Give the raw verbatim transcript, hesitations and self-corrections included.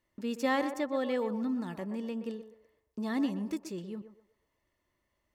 വിചാരിച്ച പോലെ ഒന്നും നടന്നില്ലെങ്കിൽ ഞാൻ എന്തു ചെയ്യും?